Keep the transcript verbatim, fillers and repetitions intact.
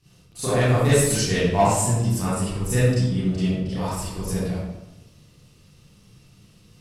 so einfach festzustellen, was sind die zwanzig Prozent, die eben den, die achtzig Prozent